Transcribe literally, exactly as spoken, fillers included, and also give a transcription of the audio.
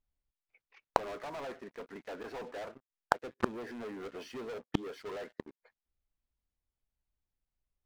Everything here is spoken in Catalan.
Quan el camp elèctric aplicat és altern, aquest produeix una vibració de piezoelèctric.